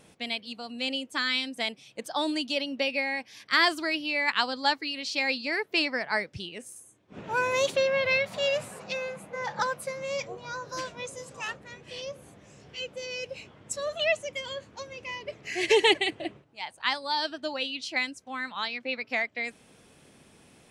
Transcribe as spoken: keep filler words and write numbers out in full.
Been at Evo many times, and it's only getting bigger. As we're here, I would love for you to share your favorite art piece. Well, my favorite art piece is the Ultimate Meowth versus Capcom piece I did twelve years ago. Oh my god. Yes, I love the way you transform all your favorite characters.